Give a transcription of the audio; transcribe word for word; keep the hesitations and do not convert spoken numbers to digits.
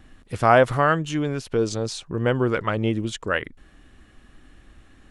If I have harmed you in this business, remember that my need was great.